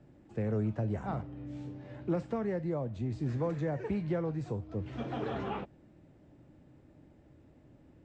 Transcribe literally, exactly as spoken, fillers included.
italiano. Ah. La storia di oggi si svolge a Piglialo di Sotto.